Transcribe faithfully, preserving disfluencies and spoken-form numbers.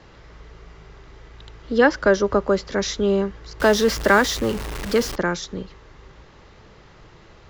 я скажу какой страшнее скажи страшный где страшный